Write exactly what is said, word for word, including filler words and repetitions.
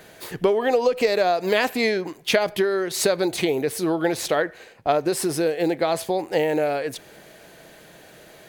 But we're going to look at uh, Matthew chapter seventeen. This is where we're going to start. Uh, this is uh, in the gospel, and uh, it's